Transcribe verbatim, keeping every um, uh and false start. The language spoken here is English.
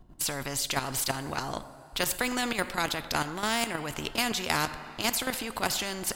Service jobs done well. Just bring them your project online or with the Angie app, answer a few questions,